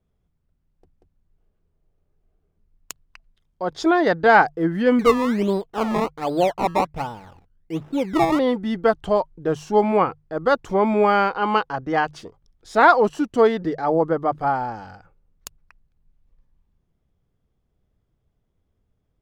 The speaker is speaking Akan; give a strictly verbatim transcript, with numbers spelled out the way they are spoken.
Ɔkyena yɛda a ewiem bɛyɛ nwunu ama awɔ aba paa. Ekuo brane bi bɛtɔ dasuo mu a ɛbɛtoa mu a ama ade akye. Saa osutɔ yi de awɔ bɛba paa.